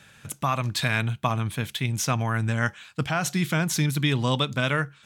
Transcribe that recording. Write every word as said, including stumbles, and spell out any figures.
It's bottom ten, bottom fifteen, somewhere in there. The pass defense seems to be a little bit better.